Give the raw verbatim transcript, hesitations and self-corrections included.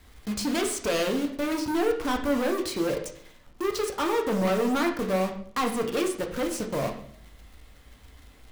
To this day, there is no proper road to it, which is all the more remarkable, as it is the principal.